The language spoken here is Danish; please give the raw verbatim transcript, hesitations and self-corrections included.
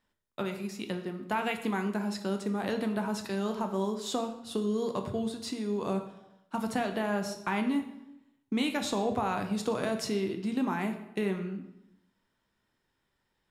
og jeg kan ikke sige alle dem, der er rigtig mange, der har skrevet til mig. Alle dem, der har skrevet, har været så søde og positive, og har fortalt deres egne mega sårbare historier til lille mig. Øhm,